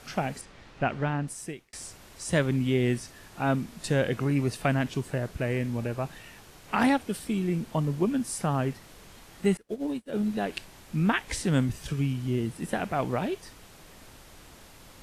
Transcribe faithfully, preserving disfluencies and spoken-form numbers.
tracks that ran six, seven years um, to agree with financial fair play and whatever. I have the feeling on the women's side, there's always only like maximum three years. Is that about right?